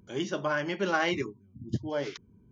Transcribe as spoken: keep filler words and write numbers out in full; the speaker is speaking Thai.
เฮ้ยสบายไม่เป็นไรเดี๋ยวกูช่วย